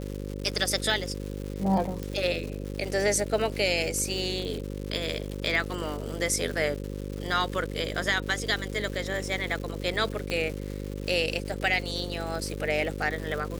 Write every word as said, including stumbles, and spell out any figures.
heterosexuales. Claro. Eh, entonces es como que sí, eh, era como un decir de no, porque, o sea, básicamente lo que ellos decían era como que no, porque eh, esto es para niños y por ahí a los padres no les va a gustar.